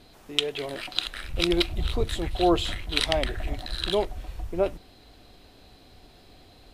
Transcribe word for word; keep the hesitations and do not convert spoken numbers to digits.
the edge on it, and you you put some force behind it. You, you don't you're not